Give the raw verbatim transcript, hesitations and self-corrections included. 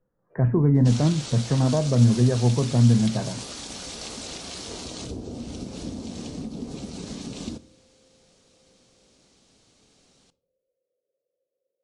Kasu gehienetan, pertsona bat baino gehiagoko tandemetara.